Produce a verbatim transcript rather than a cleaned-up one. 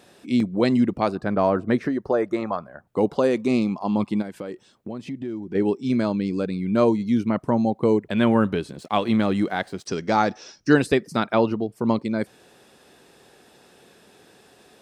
when you deposit ten dollars, make sure you play a game on there. Go play a game on Monkey Knife Fight. Once you do, they will email me letting you know you use my promo code, and then we're in business. I'll email you access to the guide. If you're in a state that's not eligible for Monkey Knife,